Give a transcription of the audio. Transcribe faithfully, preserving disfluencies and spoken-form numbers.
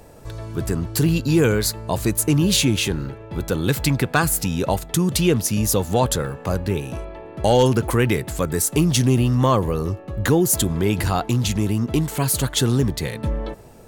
within three years of its initiation with a lifting capacity of two T M Cs of water per day. All the credit for this engineering marvel goes to Megha Engineering Infrastructure Limited.